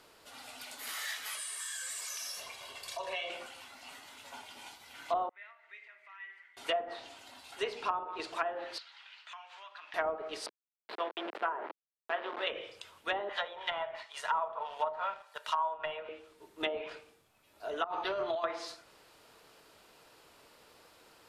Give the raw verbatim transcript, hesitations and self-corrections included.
Okay. Uh, well, we can find that this pump is quite powerful compared to its small size. By the way, when the inlet is out of water, the pump may make a louder noise.